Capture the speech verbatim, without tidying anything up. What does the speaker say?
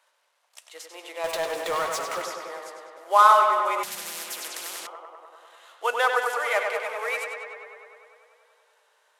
Just means you got to have endurance and perseverance while you're waiting. Well, number three, I'm giving reason.